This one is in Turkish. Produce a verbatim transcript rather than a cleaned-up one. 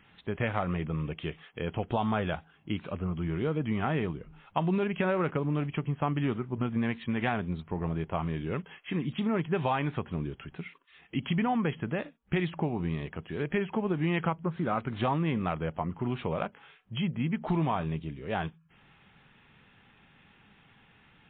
işte Tehran Meydanı'ndaki e, toplanmayla ilk adını duyuruyor ve dünyaya yayılıyor. Ama bunları bir kenara bırakalım. Bunları birçok insan biliyordur. Bunları dinlemek için de gelmediğiniz programa diye tahmin ediyorum. Şimdi iki bin on ikide Vine'ı satın alıyor Twitter. iki bin on beşte de Periscope'u bünyeye katıyor. Ve Periscope'u da bünyeye katmasıyla artık canlı yayınlarda yapan bir kuruluş olarak ciddi bir kurum haline geliyor. Yani